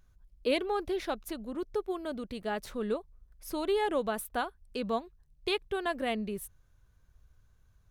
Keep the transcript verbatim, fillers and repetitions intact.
এর মধ্যে সবচেয়ে গুরুত্বপূর্ণ দুটি গাছ হল শোরিয়া রোবাস্তা এবং টেকটোনা গ্র্যান্ডিস।